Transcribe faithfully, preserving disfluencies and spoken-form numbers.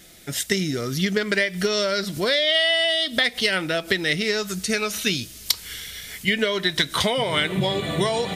Steels. You remember that Gus way back yonder up in the hills of Tennessee. You know that the corn won't grow